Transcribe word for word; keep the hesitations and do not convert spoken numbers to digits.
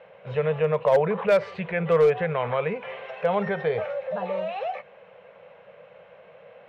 জনের জন্য কাউরি প্লাস চিকেন তো রয়েছে নর্মালি। কেমন খেতে? ভালো।